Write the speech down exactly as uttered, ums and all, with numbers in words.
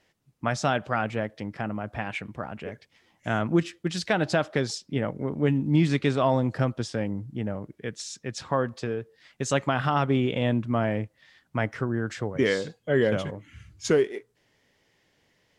my side project and kind of my passion project, um, which, which is kind of tough because, you know, w- when music is all encompassing, you know, it's, it's hard to, it's like my hobby and my, my career choice. Yeah, I got so. you. So